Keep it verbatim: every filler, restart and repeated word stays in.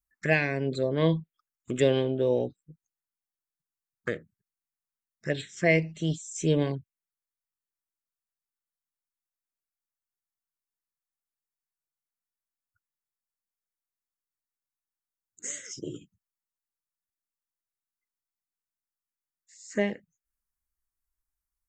pranzo, no? Il giorno dopo. Eh, perfettissimo. Sì. Se